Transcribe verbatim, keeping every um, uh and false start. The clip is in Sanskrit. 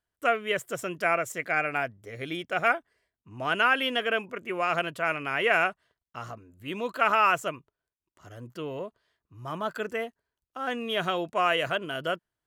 अस्तव्यस्तसञ्चारस्य कारणात् देहलीतः मनालीनगरं प्रति वाहनचालनाय अहं विमुखः आसम्, परन्तु मम कृते अन्यः उपायः न दत्तः।